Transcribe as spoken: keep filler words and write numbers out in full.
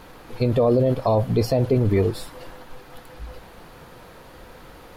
Intolerant of dissenting views.